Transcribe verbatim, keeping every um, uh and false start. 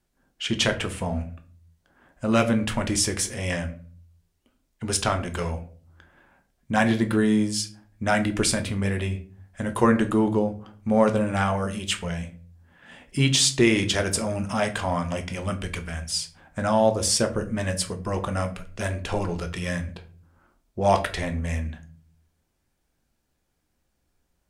She checked her phone. eleven twenty-six a m It was time to go. ninety degrees, ninety percent humidity, and according to Google, more than an hour each way. Each stage had its own icon like the Olympic events, and all the separate minutes were broken up, then totaled at the end. Walk ten min.